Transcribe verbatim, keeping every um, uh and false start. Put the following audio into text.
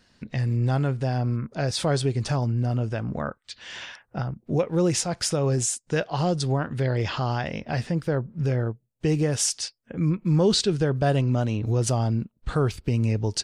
and none of them, as far as we can tell, none of them worked. Um, what really sucks though is the odds weren't very high. I think their their biggest, m- most of their betting money was on Perth being able to